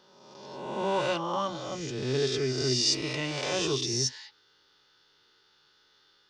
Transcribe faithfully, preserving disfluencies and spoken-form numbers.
Military police became casualties.